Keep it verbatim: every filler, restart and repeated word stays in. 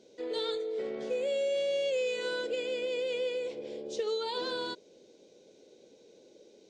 기억이 좋아.